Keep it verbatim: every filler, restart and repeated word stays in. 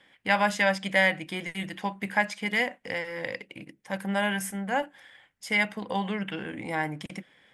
Yavaş yavaş giderdi, gelirdi. Top birkaç kere e, takımlar arasında şey yapıl olurdu yani, gidip